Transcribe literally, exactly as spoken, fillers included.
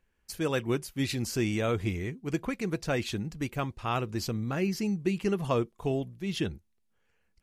It's Phil Edwards, Vision C E O here, with a quick invitation to become part of this amazing beacon of hope called Vision.